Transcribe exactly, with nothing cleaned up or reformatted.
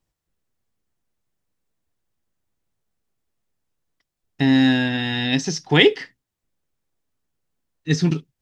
Eh, ¿ese es Quake? Es un...